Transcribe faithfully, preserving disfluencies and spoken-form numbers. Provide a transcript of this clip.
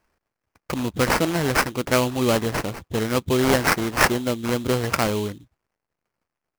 Como personas los encontramos muy valiosos, pero no podían seguir siendo miembros de Halloween.